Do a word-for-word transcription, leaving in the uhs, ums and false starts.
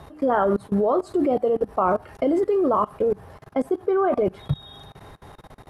clowns waltzed together in the park, eliciting laughter as they pirouetted.